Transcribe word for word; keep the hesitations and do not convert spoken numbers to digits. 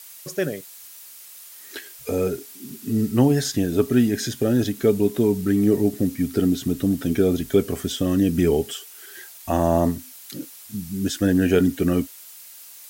stejný. Uh, no jasně, za první, jak jsi správně říkal, bylo to Bring Your Own Computer, my jsme tomu tenkrát říkali profesionálně B I O C a my jsme neměli žádný turnaj